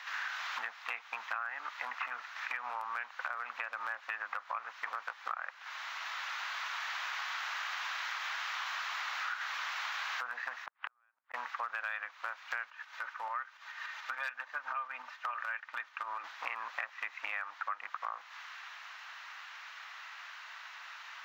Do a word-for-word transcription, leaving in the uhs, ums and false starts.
Just taking time. In few few moments, I will get a message that the policy was applied. So this is info that I requested before. Because this is how we install right-click tool in S C C M twenty twelve.